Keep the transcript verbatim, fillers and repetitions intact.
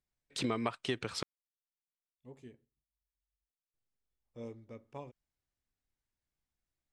qui m'a marqué personnellement. Ok. Euh, bah, pareil.